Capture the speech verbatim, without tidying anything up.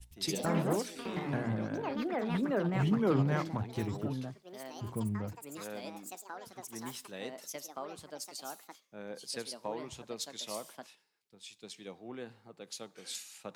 Cidden zor. Ee, bilmiyorum, ne, bilmiyorum ne yapmak gerekir bu konuda. Ähm, tut mir nicht leid. Selbst Paulus hat das gesagt. Äh, selbst Paulus hat das gesagt. Dass ich das wiederhole, hat er gesagt, das